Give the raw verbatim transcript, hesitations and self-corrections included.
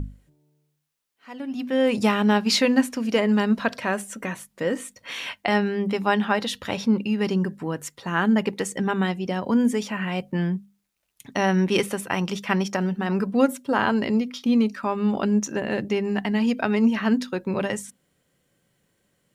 Hallo liebe Jana, wie schön, dass du wieder in meinem Podcast zu Gast bist. Ähm, wir wollen heute sprechen über den Geburtsplan. Da gibt es immer mal wieder Unsicherheiten. Ähm, wie ist das eigentlich? Kann ich dann mit meinem Geburtsplan in die Klinik kommen und äh, den einer Hebamme in die Hand drücken? Oder ist